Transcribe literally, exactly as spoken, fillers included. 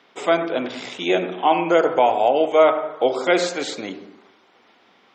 vind in geen ander behalwe Augustus nie.